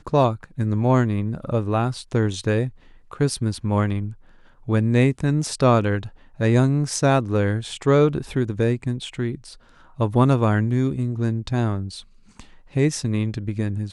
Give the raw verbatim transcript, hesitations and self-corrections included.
o'clock in the morning of last Thursday, Christmas morning, when Nathan Stoddard, a young saddler, strode through the vacant streets of one of our New England towns, hastening to begin his